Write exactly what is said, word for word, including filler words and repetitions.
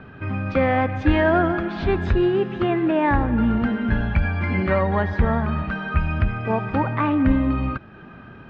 这就是欺骗了你。若我说我不爱你。